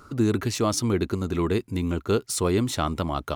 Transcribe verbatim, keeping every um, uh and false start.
ദീർഘശ്വാസം എടുക്കുന്നതിലൂടെ നിങ്ങൾക്ക് സ്വയം ശാന്തമാക്കാം.